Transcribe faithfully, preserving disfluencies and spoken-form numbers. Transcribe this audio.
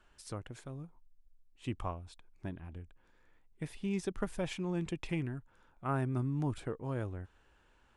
sort of fellow?" She paused, then added, "If he's a professional entertainer, I'm a motor oiler."